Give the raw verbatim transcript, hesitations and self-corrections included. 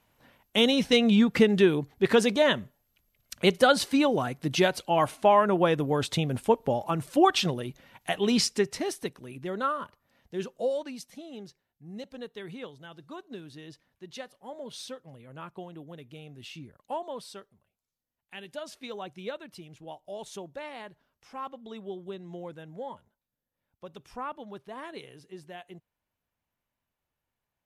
Anything you can do, because again, it does feel like the Jets are far and away the worst team in football. Unfortunately, at least statistically, they're not. There's all these teams nipping at their heels. Now, the good news is the Jets almost certainly are not going to win a game this year. Almost certainly. And it does feel like the other teams, while also bad, probably will win more than one. But the problem with that is, is that in